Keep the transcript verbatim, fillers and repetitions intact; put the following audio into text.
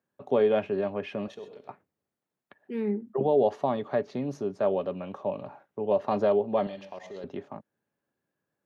过一段时间会生锈，对吧？嗯如果我放一块金子在我的门口呢？如果放在我外面潮湿的地方，